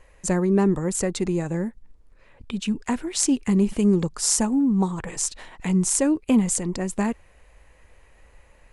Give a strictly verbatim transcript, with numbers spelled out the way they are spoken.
Zarimember said to the other, "Did you ever see anything look so modest and so innocent as that?"